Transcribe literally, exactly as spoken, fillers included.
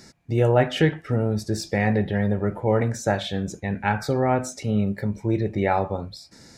The Electric Prunes disbanded during the recording sessions and Axelrod's team completed the albums.